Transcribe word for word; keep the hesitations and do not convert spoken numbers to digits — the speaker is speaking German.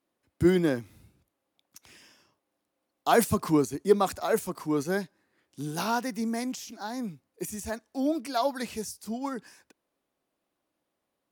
Bühne. Alpha-Kurse. Ihr macht Alpha-Kurse. Lade die Menschen ein. Es ist ein unglaubliches Tool.